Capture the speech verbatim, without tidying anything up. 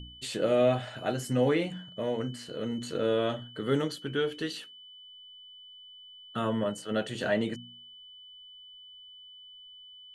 Ich, äh, alles neu äh, und, und äh, gewöhnungsbedürftig. Ähm, also natürlich einiges